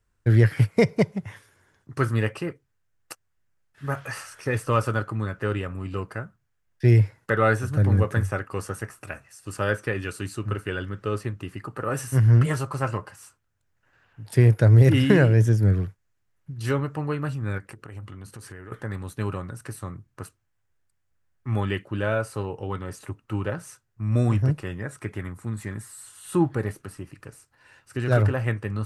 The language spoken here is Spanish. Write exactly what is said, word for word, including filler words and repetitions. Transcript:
el viaje. Pues mira que, va- es que esto va a sonar como una teoría muy loca, Sí, pero a veces me pongo a totalmente. pensar cosas extrañas. Tú sabes que yo soy súper fiel al método científico, pero a veces Ujú. pienso cosas locas. Sí, también a Y veces me... yo me pongo a imaginar que, por ejemplo, en nuestro cerebro tenemos neuronas que son, pues, moléculas o, o, bueno, estructuras muy Ujú, pequeñas que tienen funciones súper específicas. Es que yo creo que claro. la gente no